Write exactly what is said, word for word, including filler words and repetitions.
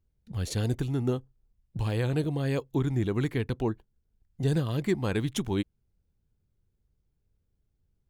ശ്മശാനത്തിൽ നിന്ന് ഭയാനകമായ ഒരു നിലവിളി കേട്ടപ്പോൾ ഞാൻ ആകെ മരവിച്ചുപോയി.